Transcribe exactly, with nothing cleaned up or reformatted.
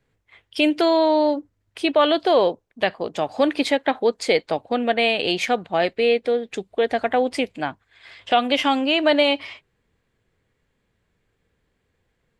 কিন্তু কি বলো তো, দেখো যখন কিছু একটা হচ্ছে তখন মানে এইসব ভয় পেয়ে তো চুপ করে থাকাটা উচিত না। সঙ্গে সঙ্গেই মানে